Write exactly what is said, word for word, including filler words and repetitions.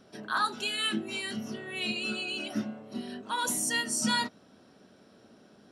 I'll give you three. Oh, since I